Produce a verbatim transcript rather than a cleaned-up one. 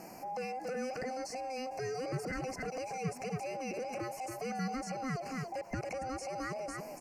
Conhecimento, as áreas protegidas que tem no sistema nacional.